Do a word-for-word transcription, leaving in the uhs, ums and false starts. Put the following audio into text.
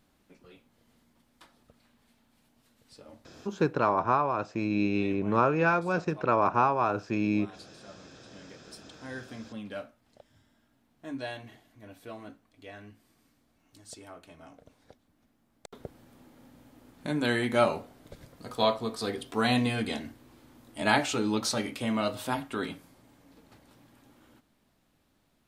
Se trabajaba, si no había agua se trabajaba, si... entire thing cleaned up, and then I'm gonna film it again and see how it came out. And there you go. The clock looks like it's brand new again. It actually looks like it came out of the factory.